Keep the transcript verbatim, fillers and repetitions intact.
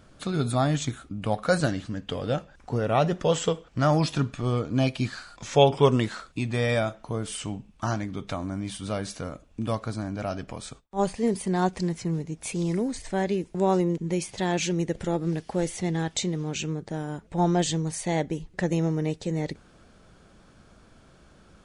od zvaničnih dokazanih metoda koje rade posao na uštrb nekih folklornih ideja koje su anegdotalne, nisu zaista dokazane da rade posao. Oslanjam se na alternativnu medicinu, u stvari volim da istražujem i da probam na koje sve načine možemo da pomažemo sebi kada imamo neke energije.